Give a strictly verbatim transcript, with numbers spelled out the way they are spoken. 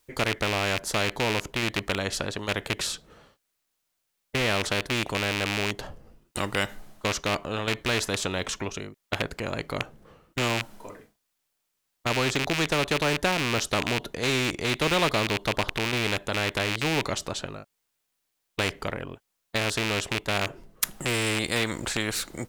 Pekkaripelaajat sai Call of Duty-peleissä esimerkiksi D L C:t viikon ennen muita. Okei. Okay. Koska ne oli PlayStation-eksklusiivista hetken aikaa. Joo. Mä voisin kuvitella jotain tämmöstä, mutta ei, ei todellakaan tule tapahtuu niin, että näitä ei julkaista enää pleikkarille. Eihän siinä olisi mitään. Ei, ei siis